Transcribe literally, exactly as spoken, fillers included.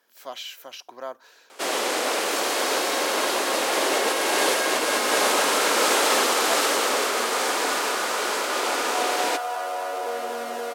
faz, faz cobrar.